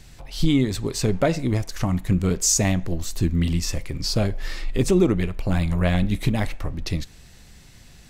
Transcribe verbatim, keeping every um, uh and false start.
here is what, so basically we have to try and convert samples to milliseconds. So it's a little bit of playing around. You can actually probably